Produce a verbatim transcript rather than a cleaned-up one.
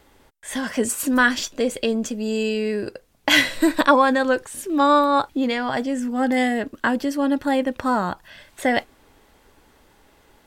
so I can smash this interview. I want to look smart, you know, I just want to, I just want to play the part. So